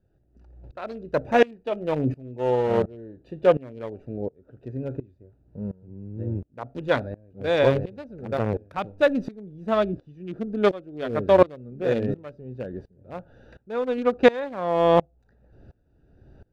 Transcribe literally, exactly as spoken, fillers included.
다른 기타 팔 점 영 준 거를 칠 점 영이라고 준 거 그렇게 생각해 주세요. 음. 네, 나쁘지 않아요. 네, 네, 괜찮습니다. 감사합니다. 갑자기 지금 이상하게 기준이 흔들려가지고 약간 네. 떨어졌는데 네. 무슨 말씀인지 알겠습니다. 네, 오늘 이렇게 어.